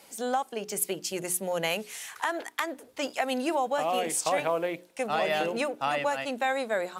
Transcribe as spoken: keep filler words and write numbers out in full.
It's lovely to speak to you this morning. Um, and, the, I mean, you are working... Hi, extreme... hi Holly. Good morning. Hi, you're, you're Hi, working mate. very, very hard.